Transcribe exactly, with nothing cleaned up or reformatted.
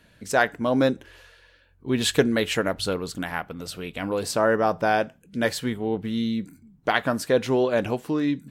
exact moment. We just couldn't make sure an episode was going to happen this week. I'm really sorry about that. Next week we'll be back on schedule and hopefully